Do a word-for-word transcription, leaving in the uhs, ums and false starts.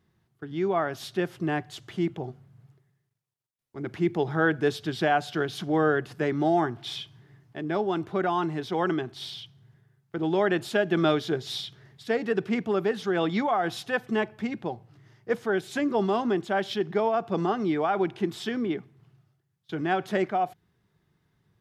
For you are a stiff-necked people. When the people heard this disastrous word, they mourned, and no one put on his ornaments. For the Lord had said to Moses, say to the people of Israel, you are a stiff-necked people. If for a single moment I should go up among you, I would consume you. So now take off